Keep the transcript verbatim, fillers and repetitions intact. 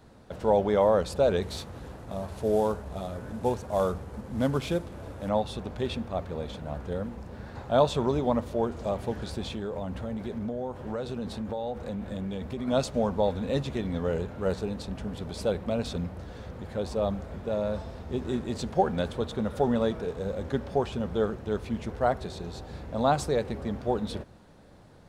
After all, we are aesthetics uh, for uh, both our membership and also the patient population out there. I also really want to for, uh, focus this year on trying to get more residents involved and, and uh, getting us more involved in educating the re residents in terms of aesthetic medicine, because um, the, it, it, it's important. That's what's going to formulate a, a good portion of their, their future practices. And lastly, I think the importance of